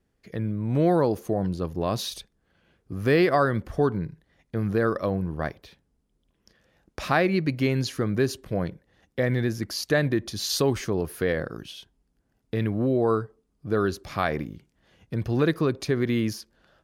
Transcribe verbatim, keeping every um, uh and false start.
and moral forms of lust, they are important in their own right. Piety begins from this point, and it is extended to social affairs. In war, there is piety. In political activities,